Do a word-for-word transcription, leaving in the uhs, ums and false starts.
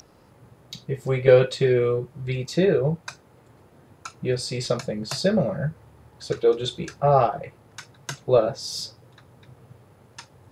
If we go to V two, you'll see something similar, except it'll just be I plus